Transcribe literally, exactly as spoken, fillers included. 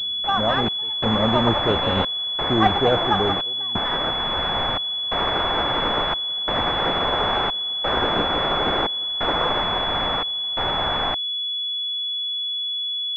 malnutrition, undernutrition to exacerbate